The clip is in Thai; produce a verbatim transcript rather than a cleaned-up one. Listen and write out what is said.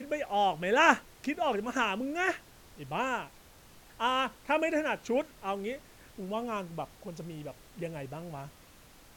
คิดไม่ออกไหมล่ะคิดออกจะมาหามึงนะไอ้บ้าอ่าถ้าไม่ถนัดชุดเอางี้มึงว่างานแบบควรจะมีแบบยังไงบ้างวะ